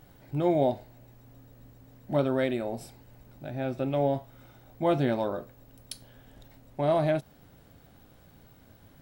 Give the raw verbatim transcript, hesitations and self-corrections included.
NOAA weather radios that has the NOAA weather alert. Well, I have